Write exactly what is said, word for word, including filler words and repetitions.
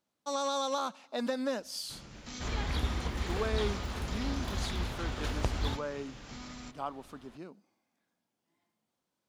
la, la, la, la, and then this. The way you receive forgiveness is the way God will forgive you.